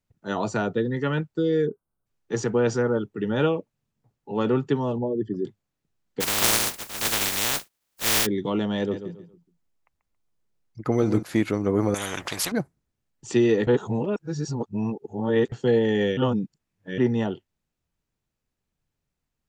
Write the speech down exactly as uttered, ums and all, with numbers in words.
Eh, O sea, técnicamente ese puede ser el primero o el último del modo difícil. El golem es el Como el Dogfish, lo podemos matar al principio. Sí, es como, es eso, como, como F no, eh, lineal.